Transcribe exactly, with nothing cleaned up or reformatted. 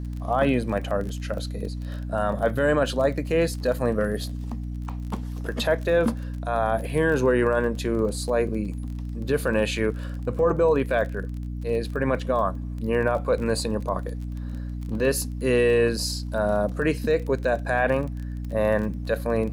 I use my Target's Trust case. Um, I very much like the case, definitely very protective. Uh, here's where you run into a slightly different issue. The portability factor is pretty much gone. You're not putting this in your pocket. This is uh, pretty thick with that padding, and definitely